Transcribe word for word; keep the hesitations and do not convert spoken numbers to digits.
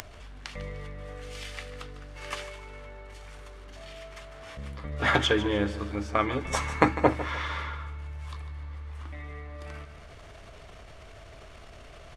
Raczej nie jest to ten samiec.